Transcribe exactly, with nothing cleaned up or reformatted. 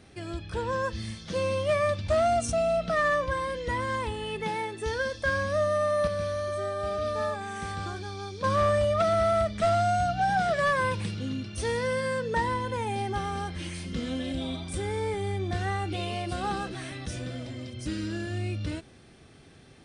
如果消えてしまわないでずっとこの想いは変わらない。いつまでもいつまでも続いて